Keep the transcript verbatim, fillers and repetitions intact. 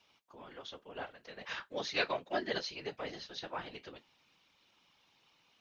como el oso polar, ¿me entiendes? Música con cuál de los siguientes países asocia más el instrumento.